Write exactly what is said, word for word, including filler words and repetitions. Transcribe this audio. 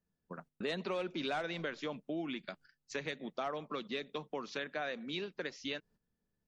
¿verdad? Dentro del pilar de inversión pública se ejecutaron proyectos por cerca de mil trescientos